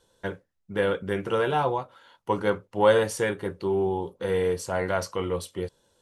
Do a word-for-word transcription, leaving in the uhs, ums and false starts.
de- dentro del agua, porque puede ser que tú eh, salgas con los pies.